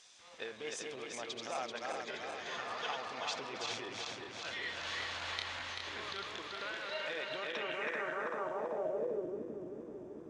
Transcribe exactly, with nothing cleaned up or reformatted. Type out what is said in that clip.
beş sıfırlık maçımızda Arda Karaca'ydı. altı maçta bir gol yedik. Evet, dört